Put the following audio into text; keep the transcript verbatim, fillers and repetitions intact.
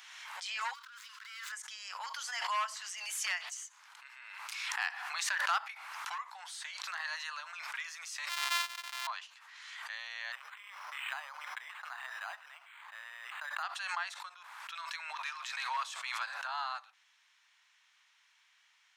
de outras empresas, que, outros negócios iniciantes? Uhum. É, uma startup, por conceito, na realidade, ela é uma empresa iniciante tecnológica. É, a gente já é uma empresa, na realidade, né? É, startups é mais quando tu não tem um modelo de negócio bem validado,